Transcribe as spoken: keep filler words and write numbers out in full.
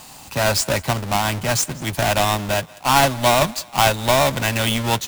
cast that come to mind, guests that we've had on that I loved, I love, and I know you will